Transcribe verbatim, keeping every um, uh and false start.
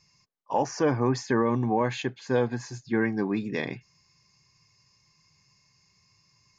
also host their own worship services during the weekday.